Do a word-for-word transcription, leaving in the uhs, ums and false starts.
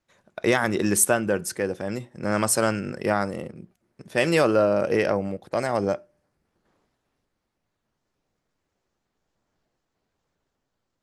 يعني الستاندردز كده، فاهمني ان انا مثلا يعني، فاهمني ولا ايه، او مقتنع ولا لا؟